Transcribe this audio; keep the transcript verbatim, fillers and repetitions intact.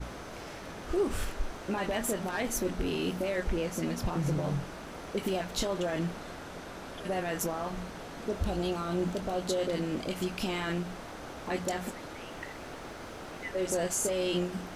Oof. My best advice would be therapy as soon as possible. Mm-hmm. If you have children, for them as well, depending on the budget, and if you can, I definitely think there's a saying